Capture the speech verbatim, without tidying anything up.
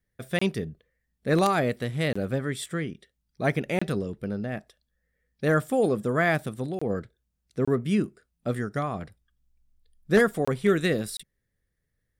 have fainted. They lie at the head of every street, like an antelope in a net. They are full of the wrath of the Lord, the rebuke of your God. Therefore hear this,